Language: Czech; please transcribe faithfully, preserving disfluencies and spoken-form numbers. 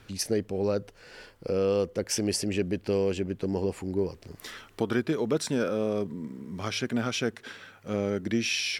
přísnej pohled, tak si myslím, že by to, že by to mohlo fungovat. Podryty obecně, hašek, nehašek, když